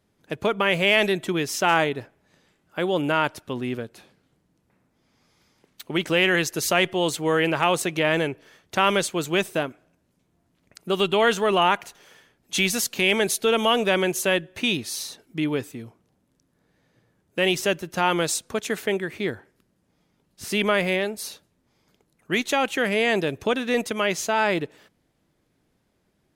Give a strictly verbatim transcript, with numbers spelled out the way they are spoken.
and put my hand into his side, I will not believe it." A week later, his disciples were in the house again, and Thomas was with them. Though the doors were locked, Jesus came and stood among them and said, "Peace be with you." Then he said to Thomas, "Put your finger here. See my hands? Reach out your hand and put it into my side.